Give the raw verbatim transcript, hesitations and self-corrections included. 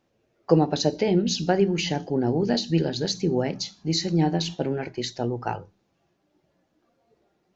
Com a passatemps va dibuixar conegudes viles d'estiueig dissenyades per un artista local.